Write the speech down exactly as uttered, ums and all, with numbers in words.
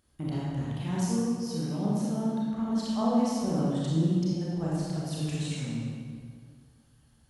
And at that castle Sir Launcelot promised all his fellows to meet in the quest of Sir Tristram.